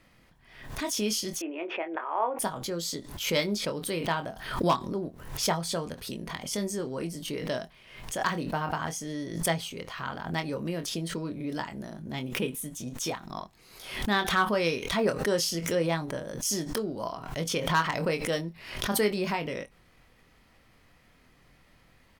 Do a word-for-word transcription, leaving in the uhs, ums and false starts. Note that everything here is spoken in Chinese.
它其实几年前老早就是全球最大的网络销售的平台，甚至我一直觉得这阿里巴巴是在学它啦。那有没有青出于蓝呢？那你可以自己讲哦。那它会，它有各式各样的制度哦，而且它还会跟它最厉害的